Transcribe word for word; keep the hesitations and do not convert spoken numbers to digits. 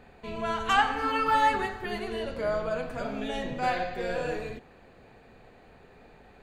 Well, I'm on the way with pretty little girl, but I'm coming back good.